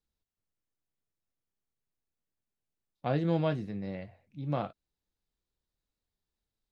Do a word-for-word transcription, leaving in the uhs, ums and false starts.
味もマジでね、今、